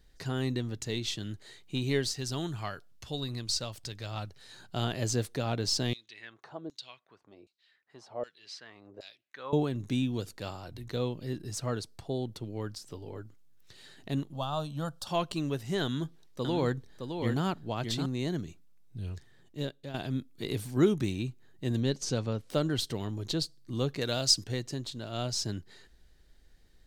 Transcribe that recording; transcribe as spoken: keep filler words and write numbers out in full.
kind invitation. He hears his own heart pulling himself to God, uh, as if God is saying to him, come and talk with me. His heart is saying that. Go and be with God. Go. His heart is pulled towards the Lord. And while you're talking with him, the um, Lord, the Lord, you're not watching you're not, the enemy. No. If Ruby, in the midst of a thunderstorm, would just look at us and pay attention to us and